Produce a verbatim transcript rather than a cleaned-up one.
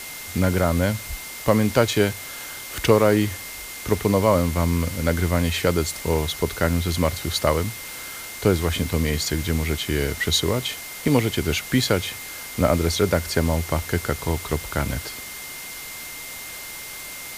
nagrane. Pamiętacie, wczoraj proponowałem Wam nagrywanie świadectw o spotkaniu ze zmartwychwstałym. To jest właśnie to miejsce, gdzie możecie je przesyłać i możecie też pisać na adres redakcja małpa k k k kropka net.